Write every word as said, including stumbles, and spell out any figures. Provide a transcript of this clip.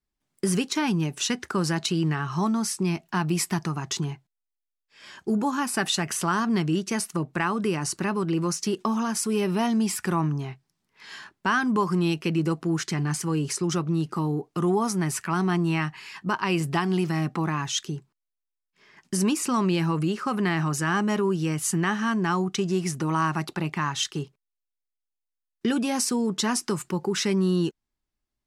Zvyčajne všetko začína honosne a vystatovačne. U Boha sa však slávne víťazstvo pravdy a spravodlivosti ohlasuje veľmi skromne. Pán Boh niekedy dopúšťa na svojich služobníkov rôzne sklamania, ba aj zdanlivé porážky. Zmyslom jeho výchovného zámeru je snaha naučiť ich zdolávať prekážky. Ľudia sú často v pokušení